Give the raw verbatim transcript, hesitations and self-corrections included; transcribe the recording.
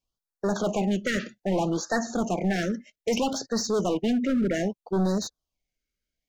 La fraternitat o l'amistat fraternal és l'expressió del vincle moral que uneix